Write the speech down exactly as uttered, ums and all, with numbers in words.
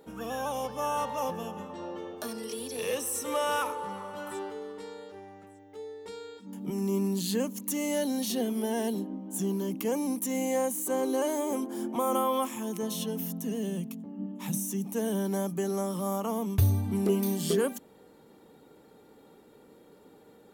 بابا بابا اسمع، منين جبتي يا الجمال زينك انت يا سلام، مرة واحدة شفتك حسيت انا بالغرام. منين جبت